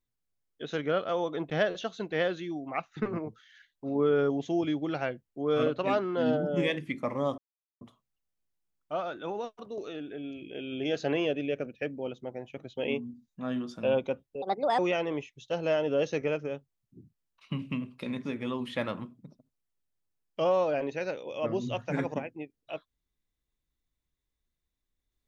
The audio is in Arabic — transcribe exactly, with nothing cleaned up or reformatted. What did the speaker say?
ياسر جلال او انتهاء شخص انتهازي ومعفن ووصولي وكل حاجه. آه، وطبعا الموضوع يعني في قارات. اه اللي هو برضه ال- ال- اللي هي ثانيه دي اللي هي كانت بتحبه، ولا اسمها كان مش فاكر اسمها ايه. مم. ايوه سنة. آه كانت مدلوقه قوي يعني، مش مستاهله يعني، ده ياسر جلال في الآخر. كان ياسر جلال وشنب. اه يعني ساعتها بص، اكتر حاجه فرحتني